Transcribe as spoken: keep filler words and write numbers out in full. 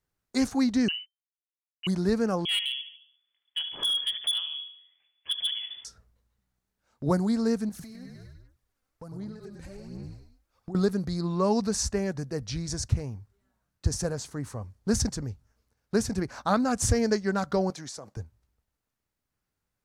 If we do, we live in a... When we live in fear, when we live in pain, we're living below the standard that Jesus came to set us free from. Listen to me. Listen to me. I'm not saying that you're not going through something.